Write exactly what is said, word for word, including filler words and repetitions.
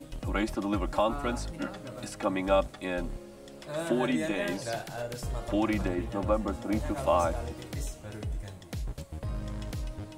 Race to Deliver conference is coming up in forty days. forty days, November three to five.